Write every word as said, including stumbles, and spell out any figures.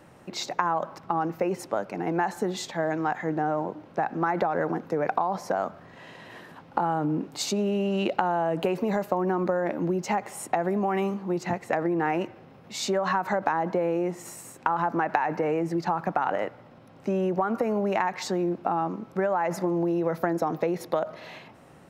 reached out on Facebook, and I messaged her and let her know that my daughter went through it also. Um, she uh, gave me her phone number, and we text every morning, we text every night. She'll have her bad days, I'll have my bad days, we talk about it. The one thing we actually um, realized when we were friends on Facebook